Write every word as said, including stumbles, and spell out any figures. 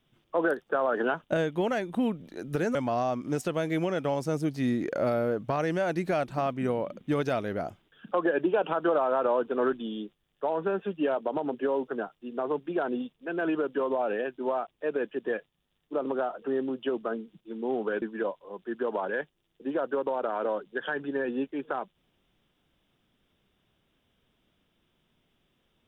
ဟုတ်ကဲ့ကြားပါခင်ဗျာအဲကိုနိုင်အခုသတင်းတွေမှာမစ္စတာဘန်ကီမွန်းနဲ့ဒေါအောင်ဆန်းစုကြည်အဲဘာတွေများအဓိကထားပြီးတော့ပြောကြလဲဗျဟုတ်ကဲ့အဓိကထားပြောတာကတော့ကျွန်တော်တို့ဒီဒေါအောင်ဆန်းစုကြည်ကဘာမှမပြောဘူးခင်ဗျဒီနောက်ဆုံးပြီးကနေနည်းနည်းလေးပဲပြောသွားတယ်သူကဧည့်သည်ဖြစ်တဲ့ကုလသမဂ္ဂအတွင်းမှုချုပ်ဘန်ကီမွန်းကိုပဲပြီးတော့ပေးပြောပါတယ်အဓိကပြောသွားတာကတော့ရခိုင်ပြည်နယ်အရေးကိစ္စ